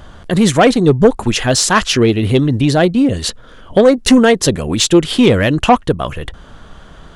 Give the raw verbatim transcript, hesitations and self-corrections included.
And he's writing a book which has saturated him in these ideas. Only two nights ago we stood here and talked about it.